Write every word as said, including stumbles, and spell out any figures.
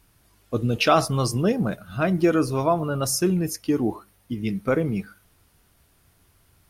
Одночасно з ними Ганді розвивав ненасильницький рух, і він переміг.